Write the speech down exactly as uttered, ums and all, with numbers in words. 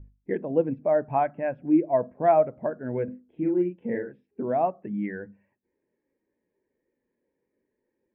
Here at the Live Inspired Podcast, we are proud to partner with Keeley Cares throughout the year.